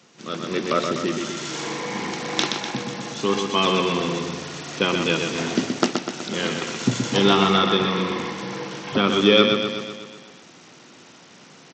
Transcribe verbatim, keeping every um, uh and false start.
Let me pass the T V. Source power ng charger. Yan. Kailangan natin ng charger.